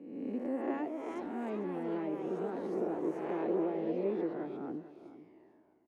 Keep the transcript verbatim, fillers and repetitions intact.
It's that time when I forgot about this guy who I had a neighbor on.